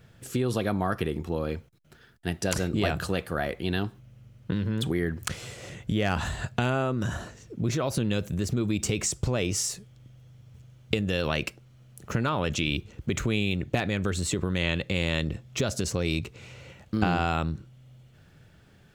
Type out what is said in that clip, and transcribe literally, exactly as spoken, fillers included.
It feels like a marketing ploy, and it doesn't yeah. like click right, you know? Mm-hmm. It's weird. Yeah. Um, we should also note that this movie takes place in the like chronology between Batman versus Superman and Justice League. Mm. Um,